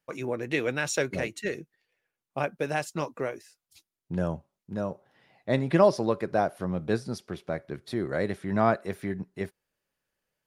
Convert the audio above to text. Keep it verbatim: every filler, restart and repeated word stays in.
what you want to do, and that's okay right. too, right? But that's not growth. No, no. And you can also look at that from a business perspective too, right? If you're not, if you're, if